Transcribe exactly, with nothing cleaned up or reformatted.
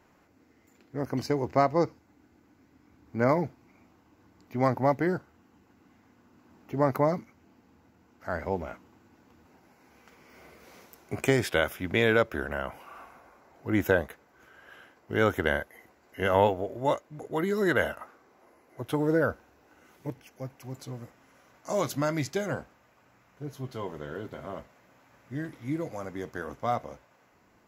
You want to come sit with Papa? No? Do you want to come up here? Do you want to come up? Alright, hold on. Okay, Steph, you made it up here now. What do you think? What are you looking at? You know, what what are you looking at? What's over there? What's what what's over? Oh, it's Mommy's dinner. That's what's over there, isn't it, huh? You you don't want to be up here with Papa.